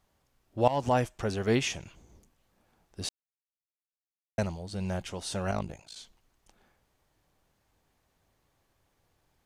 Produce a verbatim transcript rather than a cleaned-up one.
Wildlife preservation. This animals in natural surroundings.